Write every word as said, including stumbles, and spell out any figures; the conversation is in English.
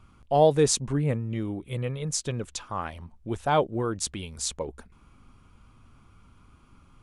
All this Brian knew in an instant of time, without words being spoken.